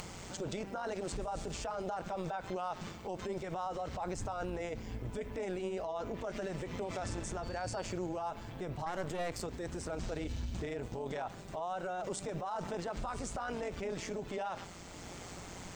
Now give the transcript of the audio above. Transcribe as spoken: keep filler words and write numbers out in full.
उसको जीतना, लेकिन उसके बाद फिर शानदार कमबैक हुआ ओपनिंग के बाद और पाकिस्तान ने विकेटें ली और ऊपर तले विकेटों का सिलसिला फिर ऐसा शुरू हुआ कि भारत जो है एक सौ तैंतीस रन पर ही ढेर हो गया। और उसके बाद फिर जब पाकिस्तान ने खेल शुरू किया